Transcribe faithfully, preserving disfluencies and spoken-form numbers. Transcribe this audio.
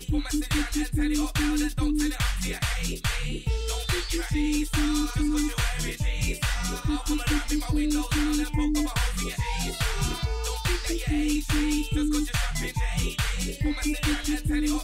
We'll message you and turn it up loud and don't turn it up till you hate me. Don't think you're a cheater just cause you're wearing jeans. I'll come around with my windows down and poke up a hole for your cheese. Don't think that you're Asian just cause you're strapping J D. We'll message you and turn it up.